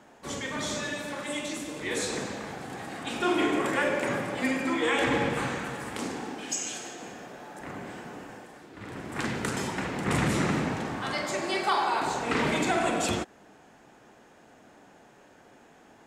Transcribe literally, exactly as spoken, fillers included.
Śpiewasz trochę nieczysto, wiesz? I to mnie trochę irytuje. Ale czy mnie kochasz? Powiedziałem ci.